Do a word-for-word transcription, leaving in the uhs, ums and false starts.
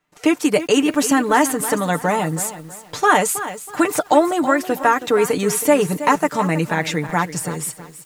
fifty to eighty percent less than similar brands. Plus, Quince only works with factories that use safe and ethical manufacturing practices.